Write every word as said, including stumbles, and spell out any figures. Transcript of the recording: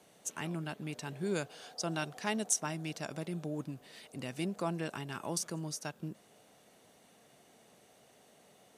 hundert Metern Höhe, sondern keine zwei Meter über dem Boden, in der Windgondel einer ausgemusterten